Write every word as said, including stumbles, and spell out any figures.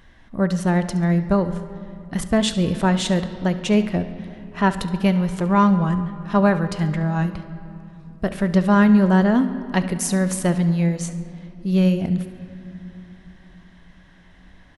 or desire to marry both, especially if I should, like Jacob, have to begin with the wrong one, however tender-eyed. But for divine Yoletta, I could serve seven years, yea, and